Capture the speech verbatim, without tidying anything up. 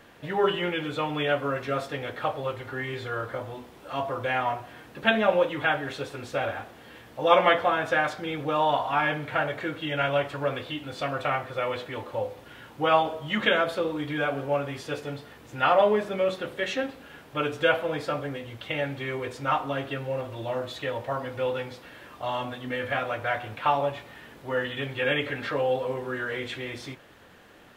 Your unit is only ever adjusting a couple of degrees or a couple up or down, depending on what you have your system set at. A lot of my clients ask me, well, I'm kind of kooky and I like to run the heat in the summertime because I always feel cold. Well, you can absolutely do that with one of these systems. It's not always the most efficient, but it's definitely something that you can do. It's not like in one of the large-scale apartment buildings um, that you may have had like back in college, where you didn't get any control over your H V A C.